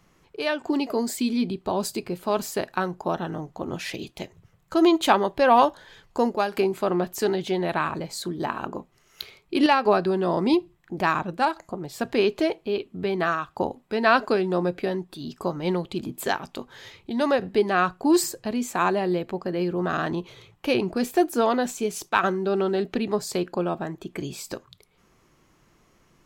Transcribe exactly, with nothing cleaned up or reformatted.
e alcuni consigli di posti che forse ancora non conoscete. Cominciamo però con qualche informazione generale sul lago. Il lago ha due nomi, Garda, come sapete, e Benaco. Benaco è il nome più antico, meno utilizzato. Il nome Benacus risale all'epoca dei Romani, che in questa zona si espandono nel primo secolo avanti Cristo.